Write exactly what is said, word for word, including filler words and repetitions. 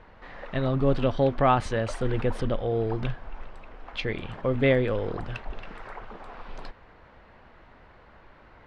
And it'll go through the whole process till it gets to the old tree, or very old.